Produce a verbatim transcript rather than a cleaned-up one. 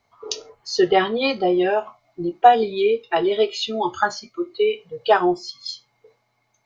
Ce dernier, d'ailleurs, n'est pas lié à l'érection en principauté de Carency.